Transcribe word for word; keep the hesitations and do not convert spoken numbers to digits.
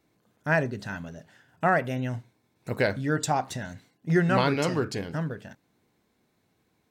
I had a good time with it. All right, Daniel. Okay. Your top ten. Your number My number ten. ten. Number ten.